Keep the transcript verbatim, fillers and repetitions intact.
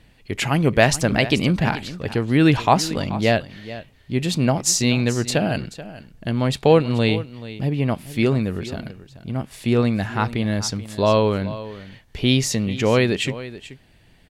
you're trying your best to make an impact, like you're really hustling, yet you're just not seeing the return. And most importantly, maybe you're not feeling the return. You're not feeling the happiness and flow and peace and joy that should